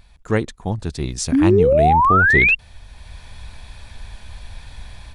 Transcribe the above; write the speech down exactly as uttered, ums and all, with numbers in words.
Great quantities are annually imported.